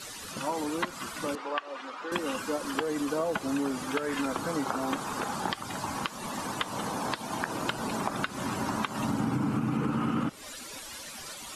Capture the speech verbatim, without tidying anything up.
All of this is stabilized material. I've gotten graded off when we was grading our finish on it.